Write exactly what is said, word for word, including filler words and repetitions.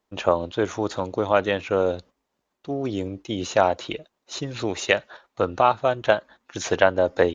新城最初曾规划建设都营地下铁新宿线本八幡站至此站的北